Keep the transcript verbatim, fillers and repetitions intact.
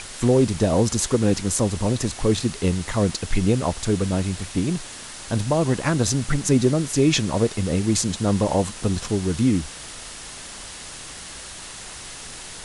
Floyd Dell's discriminating assault upon it is quoted in Current Opinion, October nineteen fifteen, and Margaret Anderson prints a denunciation of it in a recent number of The Little Review.